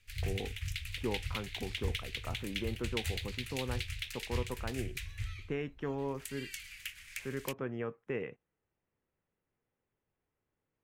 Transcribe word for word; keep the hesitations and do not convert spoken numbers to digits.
こう観光協会とかそういうイベント情報欲しそうなところとかに提供するすることによって